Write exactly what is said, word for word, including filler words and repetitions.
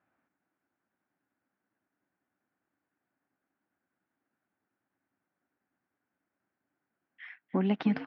بقول لك ايه،